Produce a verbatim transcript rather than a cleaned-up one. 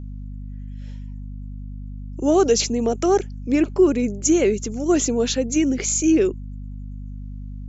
лодочный мотор меркурий девять восемь лошадиных сил